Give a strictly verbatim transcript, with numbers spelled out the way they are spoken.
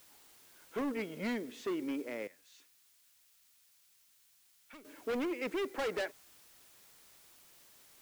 Who do you see me as? When you, if you prayed that